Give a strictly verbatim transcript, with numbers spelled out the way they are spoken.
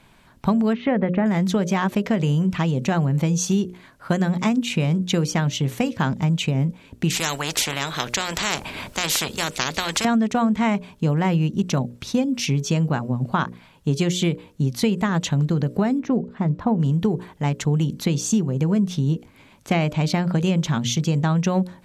彭博社的专栏作家菲克林，他也撰文分析，核能安全就像是飞航安全，必须要维持良好状态，但是要达到这样的状态，有赖于一种偏执监管文化，也就是以最大程度的关注和透明度来处理最细微的问题。在台山核电厂事件当中，